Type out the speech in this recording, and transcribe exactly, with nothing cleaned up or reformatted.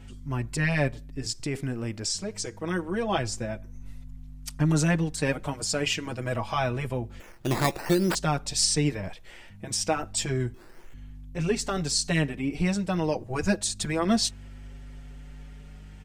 my dad is definitely dyslexic, when I realized that and was able to have a conversation with him at a higher level and help him start to see that and start to at least understand it. He, he hasn't done a lot with it, to be honest.